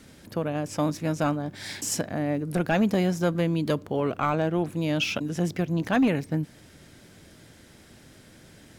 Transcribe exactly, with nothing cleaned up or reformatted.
które są związane z drogami dojazdowymi do pól, ale również ze zbiornikami rezydencyjnymi.